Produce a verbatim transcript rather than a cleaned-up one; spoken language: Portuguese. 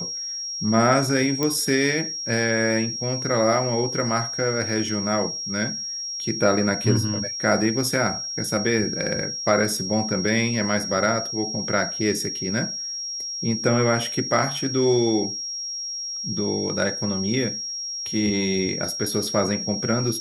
Mas aí você é, encontra lá uma outra marca regional, né? Que está ali naquele Uhum. supermercado. E você, ah, quer saber? É, parece bom também, é mais barato, vou comprar aqui esse aqui, né? Então eu acho que parte do, do, da economia que as pessoas fazem comprando